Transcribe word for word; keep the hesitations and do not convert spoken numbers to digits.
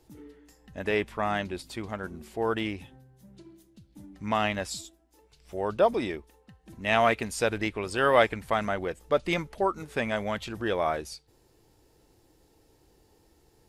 And A primed is two hundred forty minus four W. Now I can set it equal to zero. I can find my width. But the important thing I want you to realize